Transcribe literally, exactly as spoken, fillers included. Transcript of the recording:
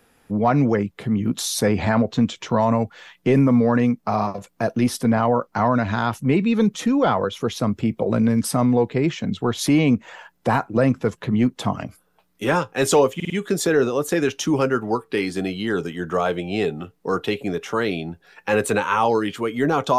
one-way commutes, say Hamilton to Toronto in the morning of at least an hour, hour and a half, maybe even two hours for some people. And in some locations, we're seeing that length of commute time. Yeah. And so if you, you consider that, let's say there's two hundred work days in a year that you're driving in or taking the train, and it's an hour each way, you're now talking